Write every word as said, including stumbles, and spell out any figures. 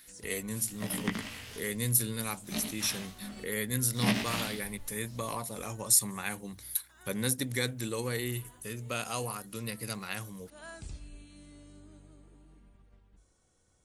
آه، ننزل نخرج، آه، ننزل نلعب بلاي ستيشن، آه، ننزل نقعد بقى. يعني ابتديت بقى اقعد على القهوة اصلا معاهم. فالناس دي بجد اللي هو ايه، ابتديت بقى اوعى الدنيا كده معاهم.